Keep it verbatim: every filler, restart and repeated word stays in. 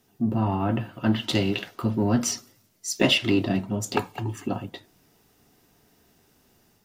Bard Undertale coverts specially diagnostic in flight.